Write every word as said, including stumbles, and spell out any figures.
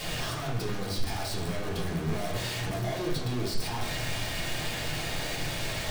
I'm doing this passive record during the breath, and all you have to do is tap